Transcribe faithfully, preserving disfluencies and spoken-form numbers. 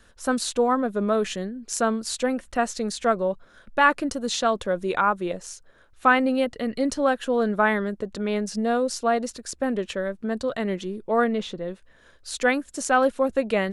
some storm of emotion, some strength-testing struggle, back into the shelter of the obvious, finding it an intellectual environment that demands no slightest expenditure of mental energy or initiative, strength to sally forth again